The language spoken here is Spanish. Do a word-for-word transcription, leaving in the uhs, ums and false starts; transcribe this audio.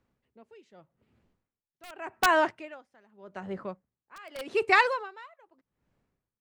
No fui yo. Todo raspado, asquerosa las botas dejó. Ah, ¿le dijiste algo a mamá? No, porque...